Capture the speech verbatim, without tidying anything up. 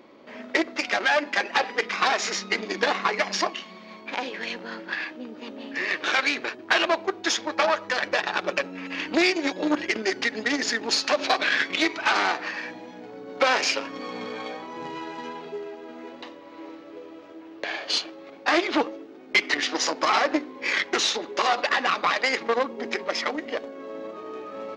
انت كمان كان قلبك حاسس ان ده هيحصل؟ ايوه يا بابا من زمان. غريبه، انا ما كنتش متوقع ده ابدا. مين يقول ان تلميذي مصطفى يبقى باشا؟ باشا؟ ايوه، انت مش مصدقاني؟ السلطان انعم عليه برتبه البشويه.